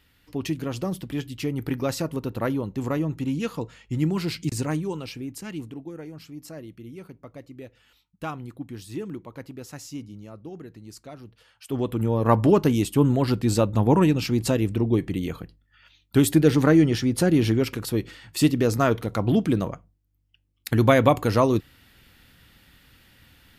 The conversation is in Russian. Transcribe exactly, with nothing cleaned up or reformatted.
получить гражданство, прежде чем они пригласят в этот район. Ты в район переехал и не можешь из района Швейцарии в другой район Швейцарии переехать, пока тебе там не купишь землю, пока тебя соседи не одобрят и не скажут, что вот у него работа есть, он может из одного района Швейцарии в другой переехать. То есть ты даже в районе Швейцарии живешь как свой... Все тебя знают как облупленного. Любая бабка жалует